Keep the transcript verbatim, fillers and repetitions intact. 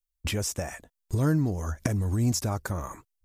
Just that. Learn more at marines dot com.